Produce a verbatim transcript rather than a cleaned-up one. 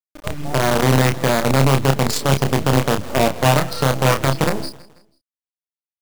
Uh, we make uh, a number of different specialty chemical uh, products uh, for our customers.